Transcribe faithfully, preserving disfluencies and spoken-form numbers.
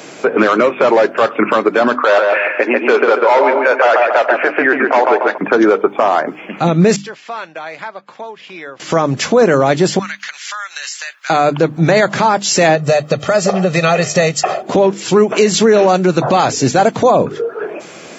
and there are no satellite trucks in front of the Democrats, and he says that's always, after fifty years in politics, I can tell you that's a sign. Uh, Mister Fund, I have a quote here from Twitter. I just want to confirm this, that uh, the Mayor Koch said that the President of the United States, quote, threw Israel under the bus. Is that a quote?